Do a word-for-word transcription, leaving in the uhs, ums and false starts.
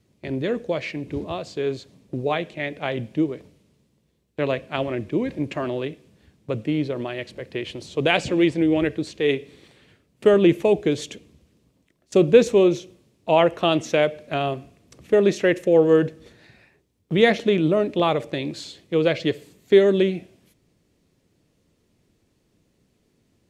And their question to us is, why can't I do it? They're like, I want to do it internally, but these are my expectations. So that's the reason we wanted to stay fairly focused. So this was our concept, uh, fairly straightforward. We actually learned a lot of things. It was actually a fairly